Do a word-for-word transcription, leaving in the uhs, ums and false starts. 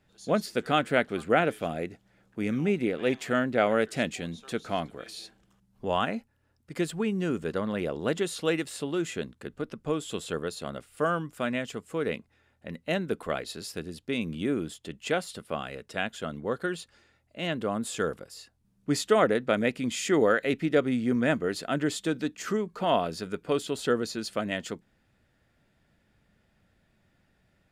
Once the contract was ratified, we immediately turned our attention to Congress. Why? Because we knew that only a legislative solution could put the Postal Service on a firm financial footing and end the crisis that is being used to justify a tax on workers and on service. We started by making sure A P W U members understood the true cause of the Postal Service's financial